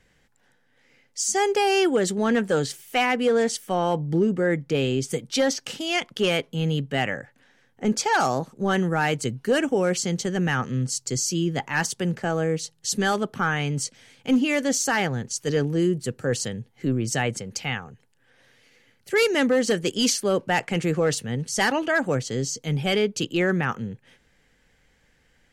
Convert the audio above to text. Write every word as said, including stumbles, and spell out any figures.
Sunday was one of those fabulous fall bluebird days that just can't get any better, until one rides a good horse into the mountains to see the aspen colors, smell the pines, and hear the silence that eludes a person who resides in town. Three members of the East Slope Backcountry Horsemen saddled our horses and headed to Ear Mountain,